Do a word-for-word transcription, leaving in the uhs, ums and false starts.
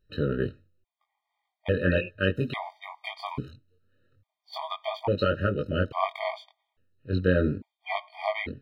opportunity. And, and I, I think you'll, you'll get some, some of the best ones I've had with my podcast has been